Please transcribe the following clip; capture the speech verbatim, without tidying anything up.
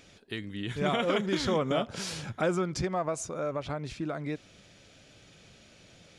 irgendwie. Ja, irgendwie schon. Ne? Also ein Thema, was äh, wahrscheinlich viel angeht.